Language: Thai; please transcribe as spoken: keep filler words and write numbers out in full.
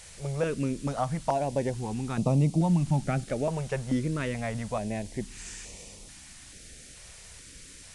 มึงเลิกมึงมึงเอาพี่ป๊อตเอาไปจากหัวมึงก่อนตอนนี้กูว่ามึงโฟกัสกับว่ามึงจะดีขึ้นมายังไงดีกว่าแนนคือ